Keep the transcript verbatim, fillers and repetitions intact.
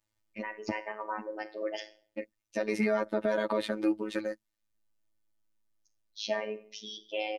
मेरा भी चाचा को मालूम है थोड़ा। चल इसी बात पर पहला क्वेश्चन तू पूछ ले। चल ठीक है,